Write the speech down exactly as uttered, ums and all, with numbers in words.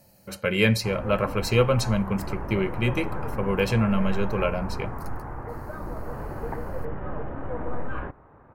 L'experiència, la reflexió i el pensament constructiu i crític afavoreixen una major tolerància.